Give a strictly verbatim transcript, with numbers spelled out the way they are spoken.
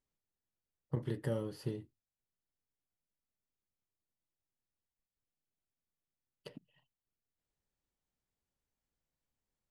Complicado, sí.